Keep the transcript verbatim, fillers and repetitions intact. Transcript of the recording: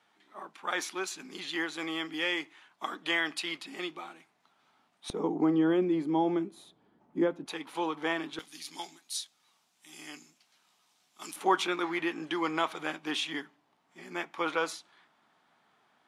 are priceless, and these years in the N B A aren't guaranteed to anybody. So when you're in these moments, you have to take full advantage of these moments. And unfortunately, we didn't do enough of that this year. And that put us